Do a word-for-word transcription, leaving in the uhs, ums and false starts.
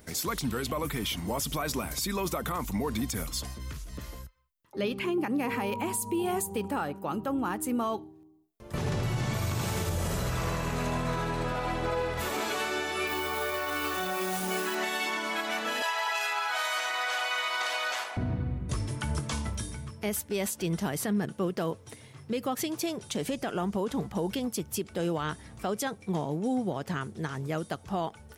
Selection varies by location. While supplies last. See Lowe's dot com for more details. 你聽緊嘅係 S B S 電台廣東話節目。S B S 電台新聞報導，美國聲稱，除非特朗普同普京直接對話，否則俄烏和談難有突破。